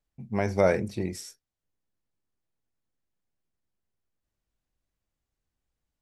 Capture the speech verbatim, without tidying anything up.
Mas vai, diz.